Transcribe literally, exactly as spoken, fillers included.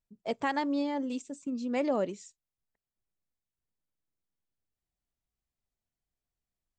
É, tá na minha lista, assim, de melhores.